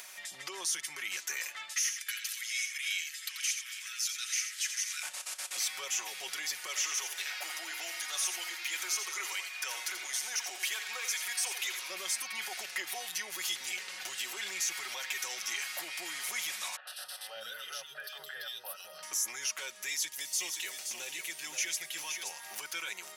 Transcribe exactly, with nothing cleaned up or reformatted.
Досить мріяти. Шукай твої мрії точно в магазинах «Жемчужина». З першого по тридцять перше жовтня купуй Волди на суму від п'ятсот гривень та отримуй знижку п'ятнадцять відсотків на наступні покупки Волди у вихідні. Будівельний супермаркет Алді. Купуй вигідно. Знижка десять відсотків на ліки для учасників АТО, ветеранів,